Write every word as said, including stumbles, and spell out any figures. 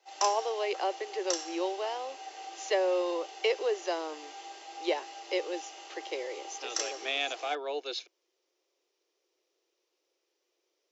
all the way up into the wheel well. So it was, um, yeah, it was precarious. I was like, man, if I roll this